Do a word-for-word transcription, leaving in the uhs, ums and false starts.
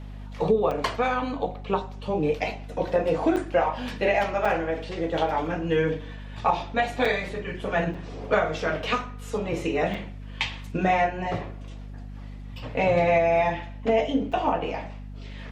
hårfön och plattång i ett. Och den är sjukt bra. Det är det enda värmeverktyget jag har använt nu. Ja, mest har jag ju sett ut som en överkörd katt som ni ser. Men eh, när jag inte har det,